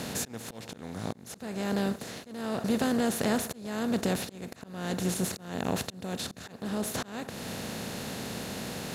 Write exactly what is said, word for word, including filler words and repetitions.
für eine Vorstellung haben. Super gerne. Genau. Wir waren das erste Jahr mit der Pflegekammer dieses Mal auf dem Deutschen Krankenhaustag.